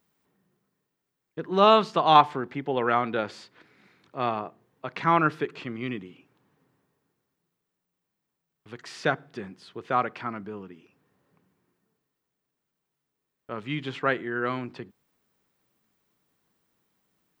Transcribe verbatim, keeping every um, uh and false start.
It loves to offer people around us uh, a counterfeit community of acceptance without accountability. Of you just write your own to